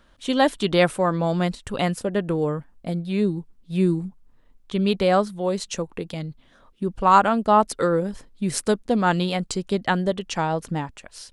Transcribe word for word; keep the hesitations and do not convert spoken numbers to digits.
She left you there for a moment to answer the door, and you, you, Jimmie Dale's voice choked again. You plot on God's earth, you slip the money and ticket under the child's mattress.